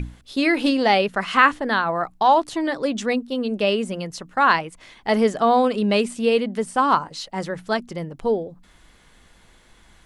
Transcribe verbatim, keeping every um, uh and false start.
Here he lay for half an hour, alternately drinking and gazing in surprise at his own emaciated visage as reflected in the pool.